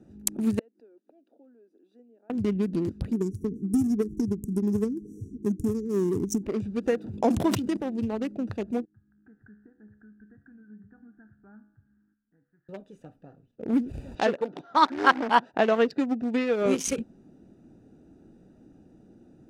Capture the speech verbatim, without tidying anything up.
Vous êtes contrôleuse générale des lieux de privation de liberté depuis deux mille vingt. Donc, euh, je peux peut-être en profiter pour vous demander concrètement qu'est-ce que c'est, parce que peut-être que nos auditeurs ne savent pas. C'est souvent qu'ils ne savent pas. Oui, oui. Alors, je comprends. Alors, est-ce que vous pouvez... Euh... Oui, c'est...